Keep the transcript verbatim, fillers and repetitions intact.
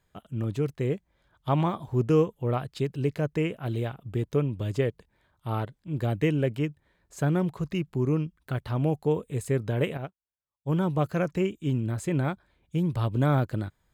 ᱱᱚᱡᱚᱨᱛᱮ, ᱟᱢᱟᱜ ᱦᱩᱫᱟᱹ ᱚᱲᱟᱜ ᱪᱮᱫ ᱞᱮᱠᱟᱛᱮ ᱟᱞᱮᱭᱟᱜ ᱵᱮᱛᱚᱱ ᱵᱟᱡᱮᱴ ᱟᱨ ᱜᱟᱫᱮᱞ ᱞᱟᱹᱜᱤᱫ ᱥᱟᱱᱟᱢ ᱠᱷᱩᱛᱤ ᱯᱩᱨᱩᱱ ᱠᱟᱴᱷᱟᱢᱳ ᱠᱚ ᱮᱥᱮᱨ ᱫᱟᱲᱮᱭᱟᱜᱼᱟ ᱚᱱᱟ ᱵᱟᱠᱷᱨᱟᱛᱮ ᱤᱧ ᱱᱟᱥᱮᱱᱟᱜ ᱤᱧ ᱵᱷᱟᱵᱽᱱᱟ ᱟᱠᱟᱱᱟ ᱾